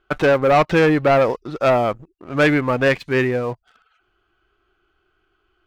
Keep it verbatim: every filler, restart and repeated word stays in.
But I'll tell you about it uh, maybe in my next video.